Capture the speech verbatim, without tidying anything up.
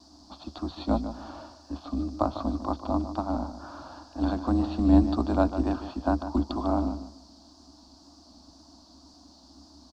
institución es un paso importante para el reconocimiento de la diversidad cultural.